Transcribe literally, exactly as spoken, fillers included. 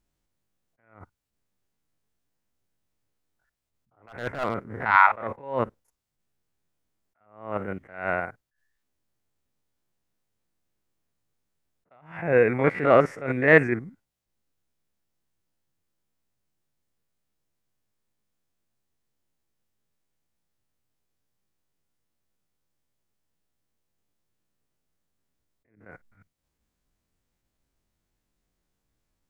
آه. انا كده بتاع عرفات. اه ده انت. صح، الماتش ده اصلا لازم.